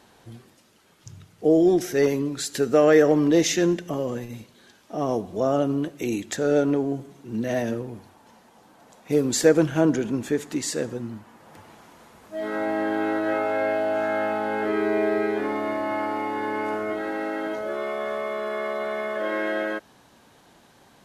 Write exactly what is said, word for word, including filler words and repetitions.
All things to thy omniscient eye are one eternal now. Hymn seven hundred fifty-seven.